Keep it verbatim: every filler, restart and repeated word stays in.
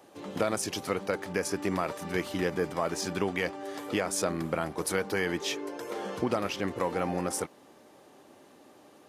Danas je četvrtak, deseti mart dve hiljade dvadeset druge. Ja sam Branko Cvetojević. U današnjem programu na